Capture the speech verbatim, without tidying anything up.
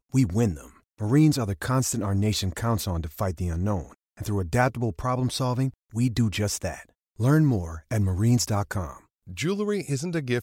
we win them. Marines are the constant our nation counts on to fight the unknown. And through adaptable problem solving, we do just that. Learn more at marines dot com. Jewelry isn't a gift